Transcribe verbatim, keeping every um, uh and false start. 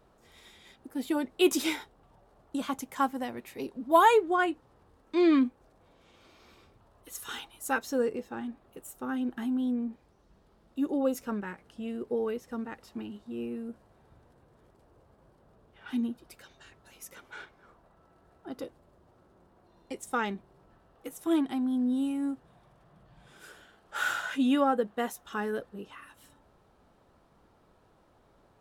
Because you're an idiot. You had to cover their retreat. Why, why? Mm. It's fine. It's absolutely fine. It's fine. I mean, you always come back. You always come back to me. You... I need you to come back. Please come back. I don't... It's fine. It's fine. I mean, you... You are the best pilot we have.